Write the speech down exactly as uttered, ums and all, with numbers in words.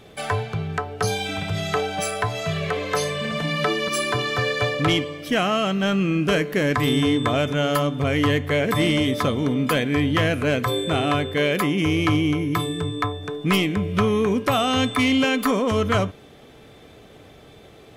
नित्यानन्दकरी वराभयकरी सौन्दर्यरत्नाकरी निर्धूता किल घोर